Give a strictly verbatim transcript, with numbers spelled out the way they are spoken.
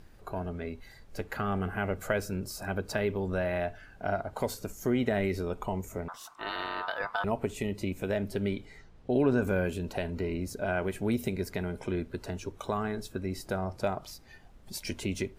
economy to come and have a presence, have a table there uh, across the three days of the conference, an opportunity for them to meet all of the Verge attendees, uh, which we think is going to include potential clients for these startups, strategic